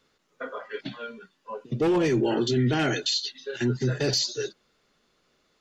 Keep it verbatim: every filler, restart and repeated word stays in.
The boy was embarrassed and confessed that